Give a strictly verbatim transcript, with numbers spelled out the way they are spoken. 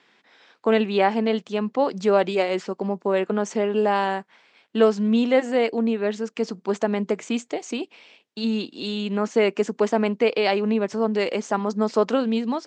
Con el viaje en el tiempo, yo haría eso, como poder conocer la, los miles de universos que supuestamente existe, ¿sí? Y, y no sé, que supuestamente eh, hay universos donde estamos nosotros mismos